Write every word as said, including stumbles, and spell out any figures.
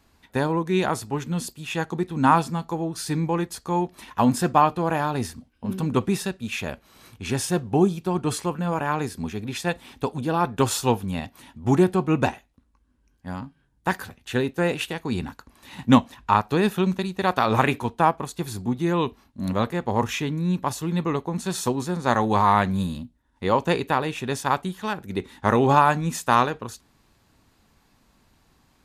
teologii a zbožnost spíše jakoby tu náznakovou, symbolickou, a on se bál toho realismu. On v tom dopise píše, že se bojí toho doslovného realismu, že když se to udělá doslovně, bude to blbé. Jo? Takhle, čili to je ještě jako jinak. No a to je film, který teda ta Larikota prostě vzbudil velké pohoršení. Pasolini byl dokonce souzen za rouhání. Jo, to je Itálie šedesátých let, kdy rouhání stále prostě